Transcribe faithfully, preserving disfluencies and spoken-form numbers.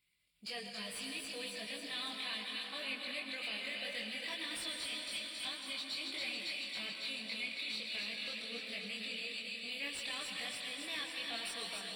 जल्दबाजी में कोई कदम ना उठाएं और इंटरनेट प्रोवाइडर बदलने का ना सोचें। आप निश्चिंत रहें, आपकी इंटरनेट की शिकायत को दूर करने के लिए मेरा स्टाफ दस दिन में आपके पास होगा।